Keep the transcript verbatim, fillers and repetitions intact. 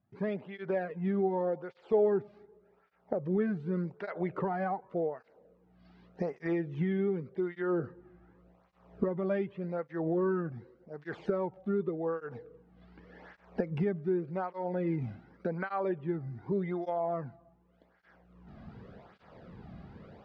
Thank you that you are the source of wisdom that we cry out for. It is you, and through your revelation of your word, of yourself through the word, that gives us not only the knowledge of who you are,